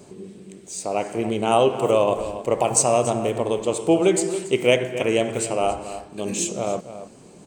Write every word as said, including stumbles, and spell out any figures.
serà criminal, però, però pensada també per tots els públics, i crec, creiem que serà doncs, eh,